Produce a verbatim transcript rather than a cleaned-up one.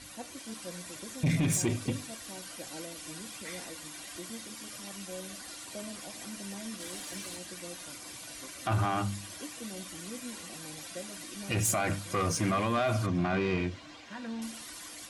Herzlich willkommen zu Business sí. Dem Podcast für alle, die nicht nur ihr eigenes Business im Blick haben wollen, sondern auch am Gemeinwohl unserer Gesellschaft. Ajá. Ich bin Nancy Newton und an meiner Stelle wie immer... Exacto, si no lo das, pues nadie... Hallo.